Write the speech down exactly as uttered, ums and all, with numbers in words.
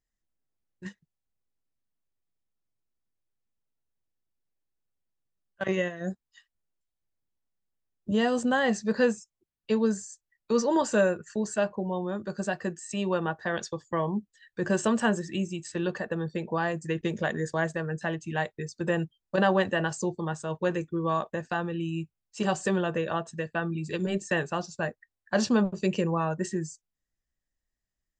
Oh yeah. Yeah, it was nice because it was it was almost a full circle moment because I could see where my parents were from. Because sometimes it's easy to look at them and think, why do they think like this? Why is their mentality like this? But then when I went there and I saw for myself where they grew up, their family, see how similar they are to their families, it made sense. I was just like, I just remember thinking, wow, this is